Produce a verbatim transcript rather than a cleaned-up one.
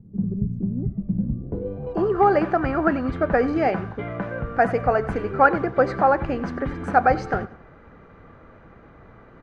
Bonitinho. E enrolei também o rolinho de papel higiênico. Passei cola de silicone e depois cola quente para fixar bastante.